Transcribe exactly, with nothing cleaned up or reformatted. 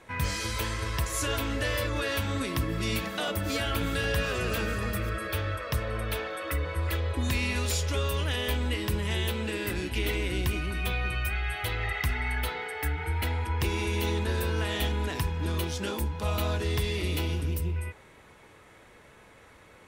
Someday when we meet up yonder, we'll stroll hand in hand again, in a land that knows no parting.